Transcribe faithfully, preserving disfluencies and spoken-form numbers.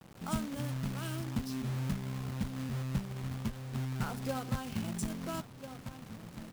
on the ground. I've got my head above, got my